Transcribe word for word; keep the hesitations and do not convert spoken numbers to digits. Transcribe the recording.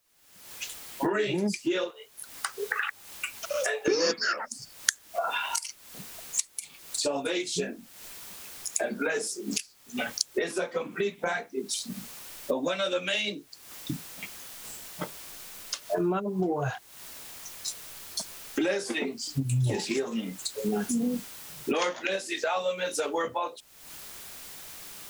brings healing and deliverance, uh, salvation and blessings. It's a complete package. But one of the main, and my boy, blessings is healing. Lord, bless these elements that we're about to